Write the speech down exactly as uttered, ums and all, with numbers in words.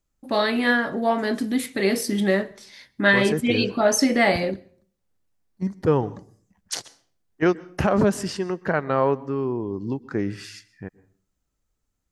acompanha o aumento dos preços, né? Com Mas e aí, certeza. qual a sua ideia? Então, eu tava assistindo o canal do Lucas.